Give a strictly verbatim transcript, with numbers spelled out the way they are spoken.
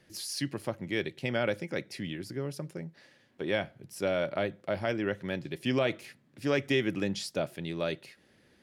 It's super fucking good. It came out, I think, like two years ago or something. But yeah, it's uh, I I highly recommend it. If you like if you like David Lynch stuff and you like